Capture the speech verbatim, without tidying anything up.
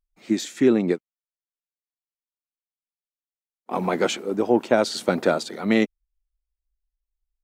He's feeling it. Oh my gosh, the whole cast is fantastic. I mean,